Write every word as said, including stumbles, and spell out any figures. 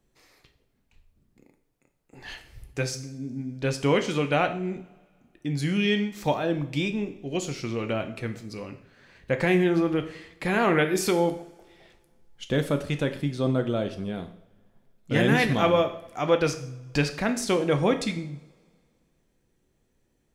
dass, dass deutsche Soldaten in Syrien vor allem gegen russische Soldaten kämpfen sollen. Da kann ich mir so, keine Ahnung, das ist so... Stellvertreterkrieg sondergleichen, ja. Oder ja, nein, aber, aber das, das kannst du in der heutigen